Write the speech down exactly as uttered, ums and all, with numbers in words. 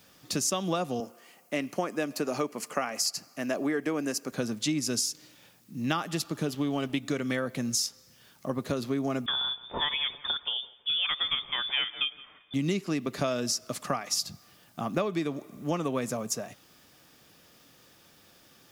to some level and point them to the hope of Christ, and that we are doing this because of Jesus, not just because we want to be good Americans or because we want to be uniquely because of Christ. Um, that would be the one of the ways I would say.